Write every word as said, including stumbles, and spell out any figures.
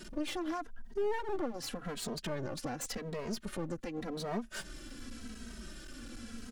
We shall have numberless rehearsals during those last ten days before the thing comes off.